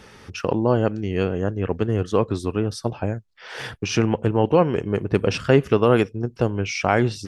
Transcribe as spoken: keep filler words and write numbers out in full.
ان شاء الله يا ابني، يعني ربنا يرزقك الذريه الصالحه يعني. مش الم... الموضوع م... م- ما تبقاش خايف لدرجه ان انت مش عايز